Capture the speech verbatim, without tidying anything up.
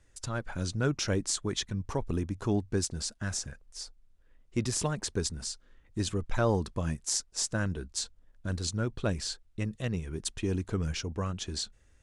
This type has no traits which can properly be called business assets. He dislikes business, is repelled by its standards, and has no place in any of its purely commercial branches.